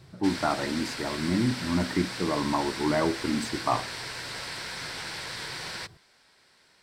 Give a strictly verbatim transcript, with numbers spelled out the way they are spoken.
Sepultada inicialment en una cripta del mausoleu principal.